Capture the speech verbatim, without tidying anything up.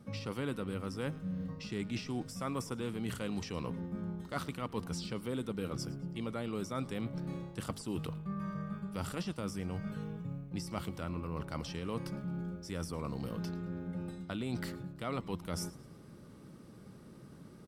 שווה לדבר על זה, שהגישו סנדרה שדה ומיכאל מושונוב. כך נקרא פודקאסט, שווה לדבר על זה. אם עדיין לא הזנתם, תחפשו אותו. ואחרי שתאזינו, נשמח אם תענו לנו על כמה שאלות, זה יעזור לנו מאוד. הלינק גם לפודקאסט